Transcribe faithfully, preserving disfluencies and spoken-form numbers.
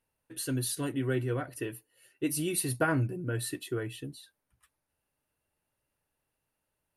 gypsum is slightly radioactive, its use is banned in most situations.